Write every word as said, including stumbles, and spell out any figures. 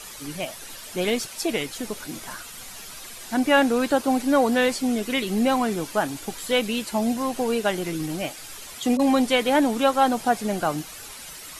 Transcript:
위해 내일 십칠일 출국합니다. 한편 로이터 통신은 오늘 십육일 익명을 요구한 복수의 미 정부 고위 관리를 인용해 중국 문제에 대한 우려가 높아지는 가운데